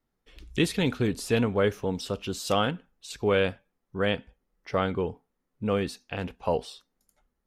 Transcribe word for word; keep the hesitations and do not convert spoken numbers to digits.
These can include standard waveforms such as sine, square, ramp, triangle, noise, and pulse.